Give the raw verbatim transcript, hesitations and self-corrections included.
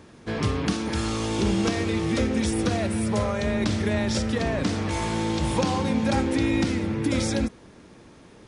U meni vidiš sve svoje greške, volim da ti pišem